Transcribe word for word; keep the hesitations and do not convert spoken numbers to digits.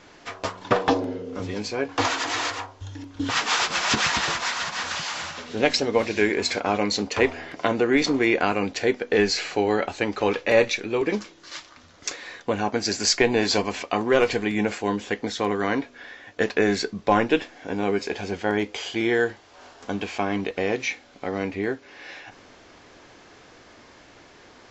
on the inside. The next thing we're going to do is to add on some tape, and the reason we add on tape is for a thing called edge loading. What happens is the skin is of a, a relatively uniform thickness all around. It is bounded, in other words it has a very clear and defined edge around here.